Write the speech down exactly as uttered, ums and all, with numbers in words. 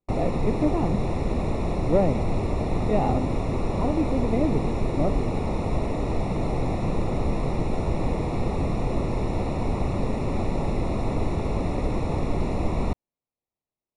That's good for them. Right. Yeah. How do we take advantage of this market?